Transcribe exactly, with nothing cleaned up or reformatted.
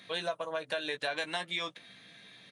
बड़ी लापरवाही कर लेते, अगर ना की होती